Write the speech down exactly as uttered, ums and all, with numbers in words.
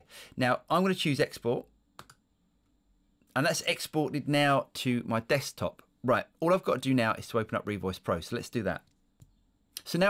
Now I'm going to choose export, and that's exported now to my desktop. Right, all I've got to do now is to open up Revoice Pro. So let's do that. So now